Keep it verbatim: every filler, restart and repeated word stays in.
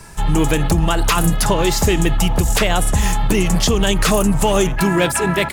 Nur wenn du mal antäuschst, Filme, die du fährst, bilden schon ein Konvoi. Du rappst in der